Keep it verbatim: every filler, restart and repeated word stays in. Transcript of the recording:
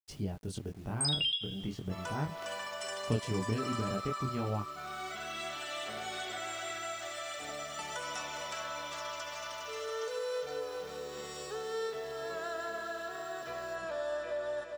hiatus sebentar, berhenti sebentar. Coach Yobel ibaratnya punya waktu.